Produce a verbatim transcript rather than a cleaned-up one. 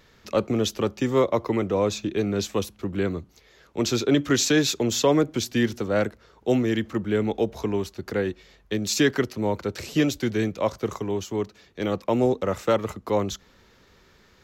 administratiewe akkommodasie en NSFAS probleme. Ons is in die proses om saam met bestuur te werk om hierdie probleme opgelos te kry en seker te maak dat geen student agtergelos word en dat almal regverdige kans